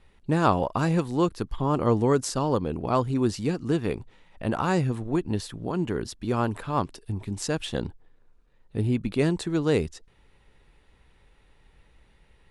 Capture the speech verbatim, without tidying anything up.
Now I have looked upon our Lord Solomon while he was yet living, and I have witnessed wonders beyond compt and conception." And he began to relate.